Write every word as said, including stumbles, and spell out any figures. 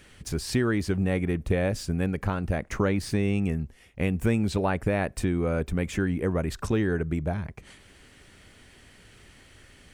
It's a series of negative tests, and then the contact tracing and, and things like that to uh, to make sure you, everybody's clear to be back.